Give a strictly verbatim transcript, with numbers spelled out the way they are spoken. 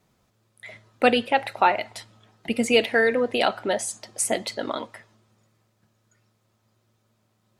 But he kept quiet, because he had heard what the alchemist said to the monk.